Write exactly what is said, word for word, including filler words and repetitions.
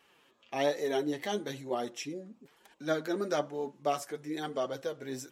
ئایا ئێرانیەکان بە هیوایەکی لەگەڵ مندا بۆ باسکردنی ئەم بابەتە برێز